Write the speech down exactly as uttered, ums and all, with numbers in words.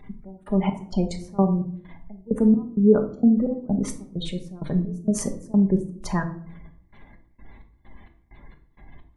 people don't hesitate to call me. And with a month, you obtain go and establish yourself in business at some business town.